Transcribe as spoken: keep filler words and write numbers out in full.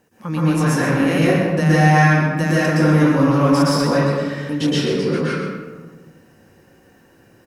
ami még az elmélyed, de, de ettől nem gondolom azt, hogy nincs Jézus.